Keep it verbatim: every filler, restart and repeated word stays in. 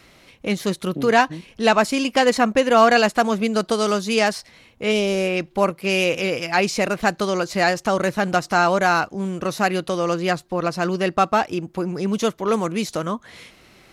en su estructura. Uh-huh. La Basílica de San Pedro ahora la estamos viendo todos los días eh, porque eh, ahí se reza todo, lo, se ha estado rezando hasta ahora un rosario todos los días por la salud del Papa y, y muchos por lo hemos visto, ¿no?